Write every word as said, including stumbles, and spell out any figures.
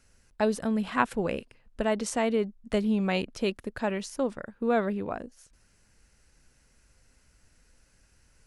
I was only half awake, but I decided that he might take the cutter's silver, whoever he was.